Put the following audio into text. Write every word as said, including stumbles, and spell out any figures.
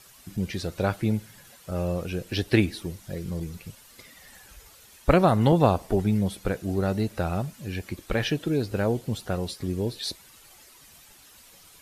či sa trafím, že, že tri sú hej, novinky. Prvá nová povinnosť pre úrad je tá, že keď prešetruje zdravotnú starostlivosť